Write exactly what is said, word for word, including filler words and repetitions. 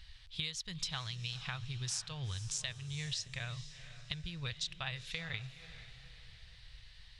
He has been telling me how he was stolen seven years ago and bewitched by a fairy.